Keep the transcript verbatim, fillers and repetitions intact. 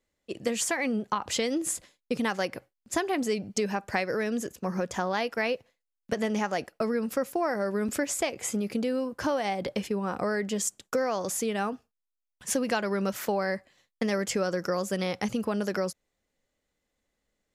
there's certain options. You can have like, sometimes they do have private rooms. It's more hotel-like, right? But then they have like a room for four or a room for six, and you can do co-ed if you want, or just girls, you know? So we got a room of four, and there were two other girls in it. I think one of the girls